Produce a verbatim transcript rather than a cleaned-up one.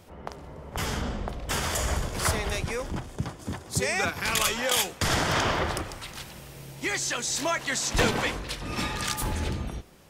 Saying that you? Sam? Who the hell are you? You're so smart, you're stupid!